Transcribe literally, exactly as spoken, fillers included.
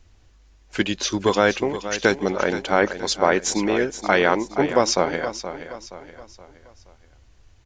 Für die Zubereitung stellt man einen Teig aus Weizenmehl, Eiern und Wasser her.